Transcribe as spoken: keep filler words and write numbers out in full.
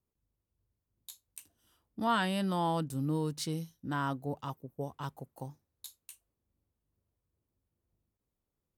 Nwaanyị nọ ọdụ n'oche na-agụ akwụkwọ akụkọ.